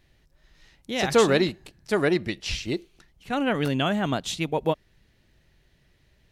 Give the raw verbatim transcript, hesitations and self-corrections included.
Yeah, so it's actually, already it's already a bit shit. You kind of don't really know how much. What what?